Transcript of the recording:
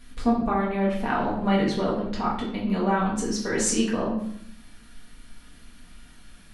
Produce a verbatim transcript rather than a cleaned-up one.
Plump barnyard fowl might as well have talked of making allowances for a seagull.